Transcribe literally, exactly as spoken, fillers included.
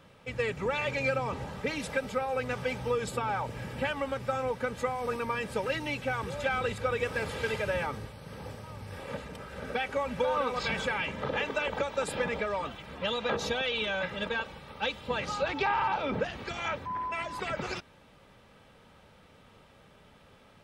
They're dragging it on. He's controlling the big blue sail. Cameron McDonald controlling the mainsail. In he comes. Charlie's got to get that spinnaker down. Back on board oh. Elabache. And they've got the spinnaker on. Elabache uh, in about eighth place. They go! They've got! No, it's not. Look at